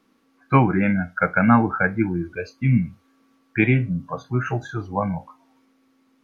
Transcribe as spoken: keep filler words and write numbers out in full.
В то время, как она выходила из гостиной, в передней послышался звонок.